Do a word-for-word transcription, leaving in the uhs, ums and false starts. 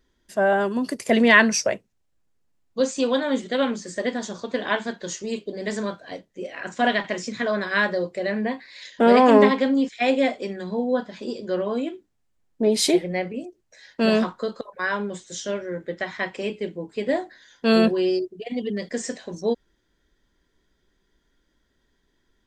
فممكن تكلميني عنه شويه. بصي، وانا مش بتابع مسلسلات عشان خاطر عارفه التشويق، وان لازم أت- أت- اتفرج على ثلاثين حلقه وانا قاعده والكلام ده. ولكن ده اه. عجبني في حاجه، ان هو تحقيق جرائم ماشي. اجنبي، امم. محققه معاه المستشار بتاعها كاتب وكده. امم. وجانب ان قصه حبهم